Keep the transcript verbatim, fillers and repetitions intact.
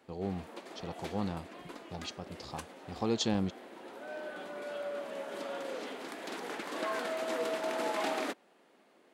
חירום של הקורונה והמשפט נדחה. יכול להיות שהם...